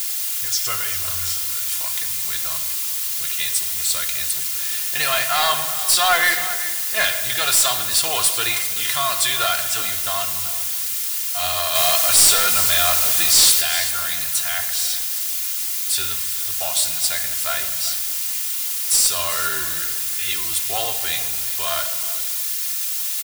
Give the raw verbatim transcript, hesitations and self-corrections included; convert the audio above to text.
Yes, further emails. Fucking, we're done. We're cancelled. We're so cancelled. Anyway, um, so, yeah, you've got to summon this horse, but he, you can't do that until you've done uh, a certain amount of these staggering attacks to the, the boss in the second phase. So, he was walloping, but